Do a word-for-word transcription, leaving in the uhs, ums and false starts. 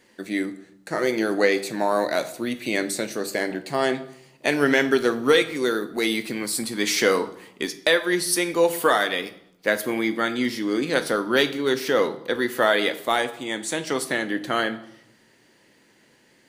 review coming your way tomorrow at three p m Central Standard Time. And remember, the regular way you can listen to this show is every single Friday. That's when we run usually. That's our regular show every Friday at five p m Central Standard Time.